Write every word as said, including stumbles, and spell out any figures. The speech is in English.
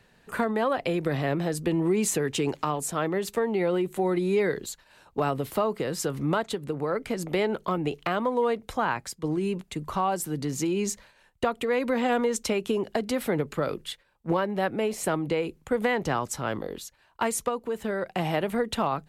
Carmela Abraham has been researching Alzheimer's for nearly forty years, while the focus of much of the work has been on the amyloid plaques believed to cause the disease. Doctor Abraham is taking a different approach, one that may someday prevent Alzheimer's. I spoke with her ahead of her talk